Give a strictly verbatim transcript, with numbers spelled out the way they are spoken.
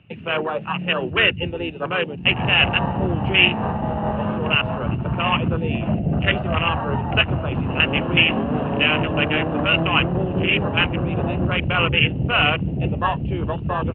Fairway uphill with in the lead at the moment. eight ten, that's Paul G. Sean Astrom. The car in the lead. Chasing on after him in second place is Andy Reid. Downhill they go for the first time. Paul G from Andy Reid and then Craig Bellamy in third in the Mark two Volkswagen.